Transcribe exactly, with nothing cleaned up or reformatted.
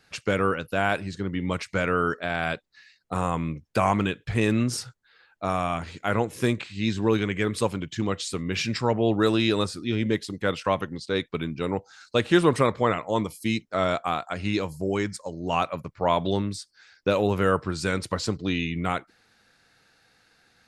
better at that. He's going to be much better at um, dominant pins. Uh, I don't think he's really going to get himself into too much submission trouble, really, unless you know, he makes some catastrophic mistake. But in general, like, here's what I'm trying to point out. On the feet, uh, uh, he avoids a lot of the problems that Oliveira presents by simply not